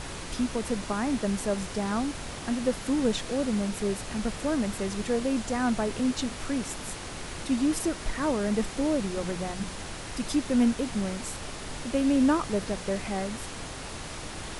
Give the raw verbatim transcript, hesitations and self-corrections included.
people to bind themselves down under the foolish ordinances and performances which are laid down by ancient priests, to usurp power and authority over them, to keep them in ignorance, that they may not lift up their heads.